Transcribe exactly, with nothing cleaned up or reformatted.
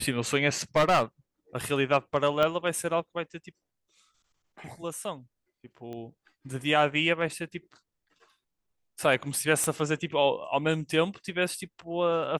Sim, o sonho é separado. A realidade paralela vai ser algo que vai ter tipo correlação. Tipo, de dia a dia vai ser tipo. Sabe, como se estivesse a fazer tipo ao, ao mesmo tempo, tivesse tipo a, a